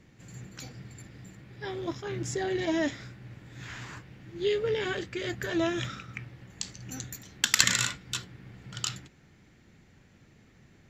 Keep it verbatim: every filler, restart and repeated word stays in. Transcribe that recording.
يلا خلينا نسوي لها نجيب لها الكيكة لها.